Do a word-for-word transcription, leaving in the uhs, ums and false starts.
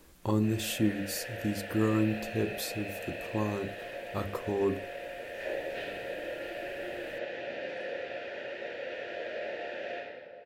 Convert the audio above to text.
On the shoots, these growing tips of the plant are called